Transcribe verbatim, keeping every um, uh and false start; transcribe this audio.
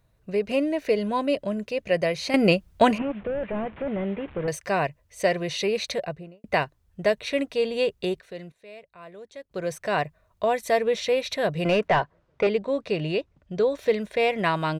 विभिन्न फिल्मों में उनके प्रदर्शन ने उन्हें दो राज्य नंदी पुरस्कार, सर्वश्रेष्ठ अभिनेता दक्षिण के लिए एक फिल्मफेयर आलोचक पुरस्कार और सर्वश्रेष्ठ अभिनेता तेलुगु के लिए दो फिल्मफेयर नामांकन